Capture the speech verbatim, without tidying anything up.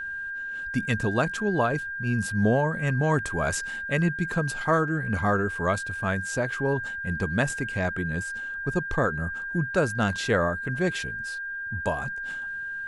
The intellectual life means more and more to us, and it becomes harder and harder for us to find sexual and domestic happiness with a partner who does not share our convictions. But